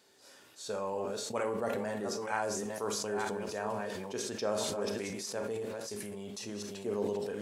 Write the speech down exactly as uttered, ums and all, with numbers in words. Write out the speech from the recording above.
So what I would recommend is as the first layer is going down, just adjust with baby stepping if you need to to give it a little bit